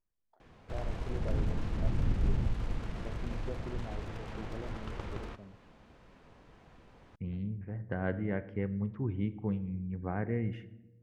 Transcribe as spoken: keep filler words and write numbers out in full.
Cara, que legal, eu gosto bastante dele. Gosto muito da culinária de vocês, ela é muito interessante. Sim, verdade. Aqui é muito rico em várias